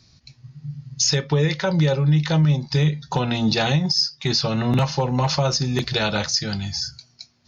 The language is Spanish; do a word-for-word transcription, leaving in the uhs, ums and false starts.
Se puede cambiar únicamente con engines, que son una forma fácil de crear acciones.